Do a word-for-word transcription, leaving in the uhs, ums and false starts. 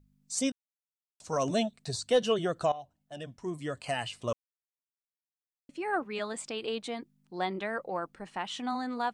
See for a link to schedule your call and improve your cash flow. If you're a real estate agent, lender, or professional in love